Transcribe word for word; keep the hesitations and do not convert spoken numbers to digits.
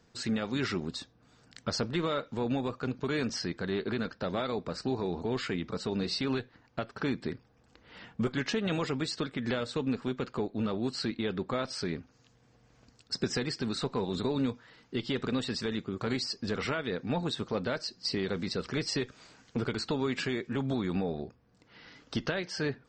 не выжывуць. Асабліва ва ўмовах канкурэнцыі, калі рынак тавараў, паслугаў, грошай і працоўнай сілы адкрыты. Выключэнне можа быць толькі для асобных выпадкаў у навуцы і адукацыі. Спецыялісты высокага ўзроўню, якія прыносяць вялікую карысць дзяржаве, могуць выкладаць ці рабіць адкрыцці, выкарыстоўваючы любую мову. Кітайцы,